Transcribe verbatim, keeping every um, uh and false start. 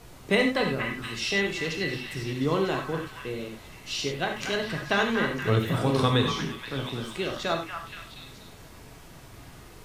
פנטגון זה שם שיש לי איזה טריליון להקות שרק חלק קטן מהם. או לפחות חמש. אנחנו נזכיר עכשיו.